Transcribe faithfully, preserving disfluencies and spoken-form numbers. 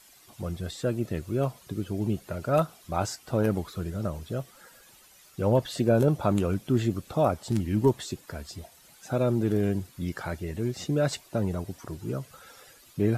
먼저 시작이 되고요. 그리고 조금 있다가 마스터의 목소리가 나오죠. 영업시간은 밤 열두 시부터 아침 일곱 시까지. 사람들은 이 가게를 심야식당이라고 부르고요. 매일